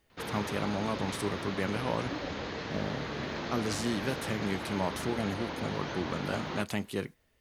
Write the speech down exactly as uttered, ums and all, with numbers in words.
hantera många av de stora problem vi har. Alldeles givet hänger ju klimatfrågan ihop med vårt boende. Men jag tänker